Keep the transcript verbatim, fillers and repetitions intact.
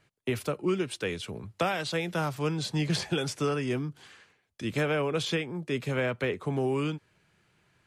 efter udløbsdatoen. Der er altså en, der har fundet en Snickers et eller andet sted derhjemme. Det kan være under sengen, det kan være bag kommoden.